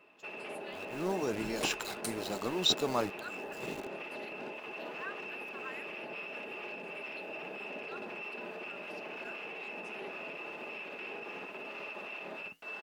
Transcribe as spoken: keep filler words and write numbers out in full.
Орел и решка. Перезагрузка мальчика.